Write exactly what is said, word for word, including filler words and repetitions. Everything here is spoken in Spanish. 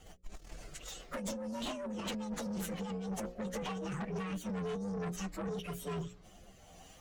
Contribuye regularmente en el suplemento cultural La Jornada Semanal y en otras publicaciones.